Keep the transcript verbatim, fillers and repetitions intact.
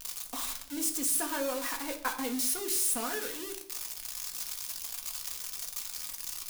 Oh, Mister Cyril, I, I, I'm so sorry.